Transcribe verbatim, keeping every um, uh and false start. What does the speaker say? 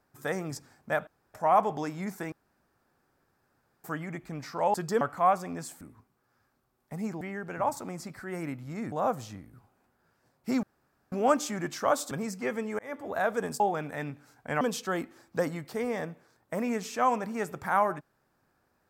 things that probably you think for you to control to dim are causing this fear. And he fear, but it also means he created you, loves you. He wants you to trust him, and he's given you ample evidence and, and, and demonstrate that you can, and he has shown that he has the power to